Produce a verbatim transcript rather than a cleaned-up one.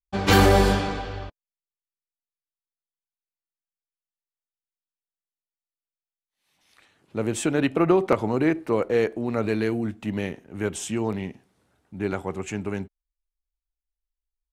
La versione riprodotta, come ho detto, è una delle ultime versioni della quattrocentoventi.